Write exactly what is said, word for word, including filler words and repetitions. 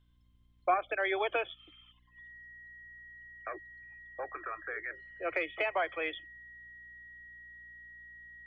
Boston, are you with us? Oh, Oakland's on, say again. Okay, stand by, please.